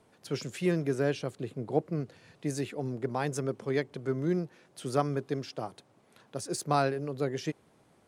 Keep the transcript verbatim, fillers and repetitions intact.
zwischen vielen gesellschaftlichen Gruppen, die sich um gemeinsame Projekte bemühen, zusammen mit dem Staat. Das ist mal in unserer Geschichte